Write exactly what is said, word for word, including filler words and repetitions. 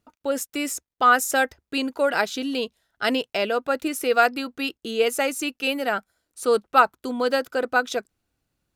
पसतीस पांसठ पिनकोड आशिल्लीं आनी ॲलोपथी सेवा दिवपी ईएसआयसी केंद्रां सोदपाक तूं मदत करपाक शक